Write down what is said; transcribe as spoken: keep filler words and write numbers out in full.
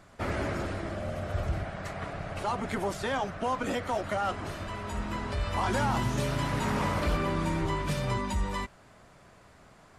Sabe o que você é? Um pobre recalcado. Palhaço!